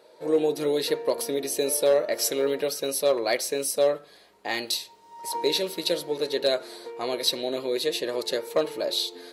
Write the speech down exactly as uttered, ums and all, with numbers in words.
এগুলোর মধ্যে রয়েছে proximity sensor, অ্যাক্সেলারোমিটার sensor, light sensor and special features বলতে যেটা আমার কাছে মনে হয়েছে সেটা হচ্ছে ফ্রন্ট ফ্ল্যাশ।